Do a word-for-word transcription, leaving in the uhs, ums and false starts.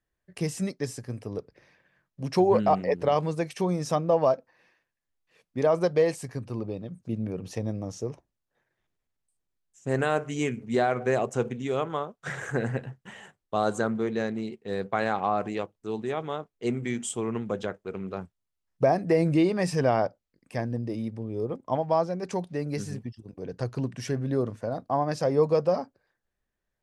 kesinlikle sıkıntılı. Bu çoğu a- Hmm. etrafımızdaki çoğu insanda var. Biraz da bel sıkıntılı benim. Bilmiyorum senin nasıl? Fena değil, bir yerde atabiliyor ama bazen böyle hani e, bayağı ağrı yaptığı oluyor ama en büyük sorunum bacaklarımda. Ben dengeyi mesela kendimde iyi buluyorum. Ama bazen de çok Hı dengesiz hı. vücudum böyle takılıp düşebiliyorum falan. Ama mesela yogada